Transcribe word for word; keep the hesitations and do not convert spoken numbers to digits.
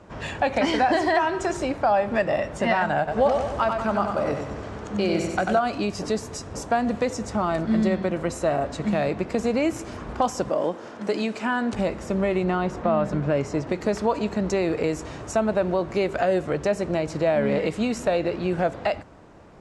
Okay, so that's fantasy five minutes, Savannah. Yeah. What I've come up with is I'd like you to just spend a bit of time and mm. do a bit of research, okay? Mm. Because it is possible that you can pick some really nice bars mm. and places, because what you can do is some of them will give over a designated area. Mm. If you say that you have